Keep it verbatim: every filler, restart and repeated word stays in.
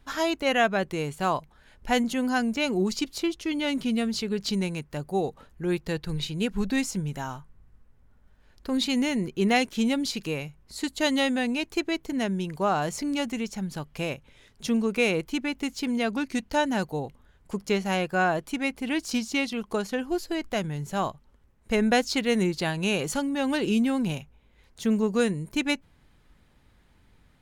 하이데라바드에서 반중항쟁 오십칠 주년 기념식을 진행했다고 로이터 통신이 보도했습니다. 통신은 이날 기념식에 수천여 명의 티베트 난민과 승려들이 참석해 중국의 티베트 침략을 규탄하고 국제사회가 티베트를 지지해 줄 것을 호소했다면서 벤바치렌 의장의 성명을 인용해 중국은 티베트